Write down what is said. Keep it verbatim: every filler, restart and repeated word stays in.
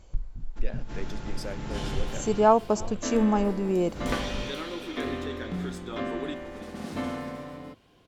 Сериал «Постучи в мою дверь».